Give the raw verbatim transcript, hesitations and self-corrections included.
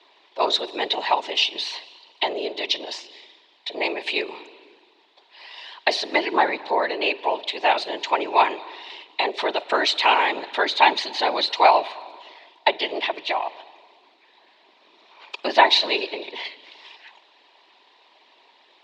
those with mental health issues, and the Indigenous, to name a few. I submitted my report in April of two thousand twenty-one, and for the first time, first time since I was twelve, I didn't have a job. It was actually